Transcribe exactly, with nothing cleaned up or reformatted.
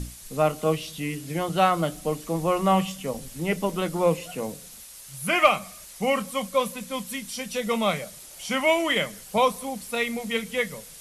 wartości związane z polską wolnością, z niepodległością. Wzywam twórców Konstytucji trzeciego maja. Przywołuję posłów Sejmu Wielkiego,